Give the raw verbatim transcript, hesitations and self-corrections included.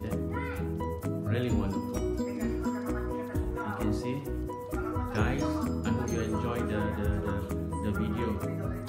Really wonderful. You can see, guys. I hope you enjoyed the the the, the video.